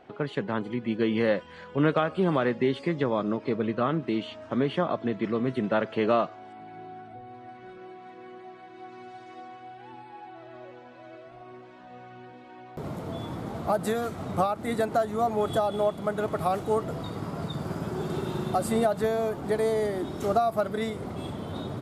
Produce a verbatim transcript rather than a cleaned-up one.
कर श्रद्धांजलि दी गई है। उन्होंने कहा कि हमारे देश के जवानों के बलिदान देश हमेशा अपने दिलों में जिंदा रखेगा। ਅੱਜ भारतीय जनता युवा मोर्चा नॉर्थ मंडल पठानकोट ਅਸੀਂ ਅੱਜ ਜਿਹੜੇ चौदह फरवरी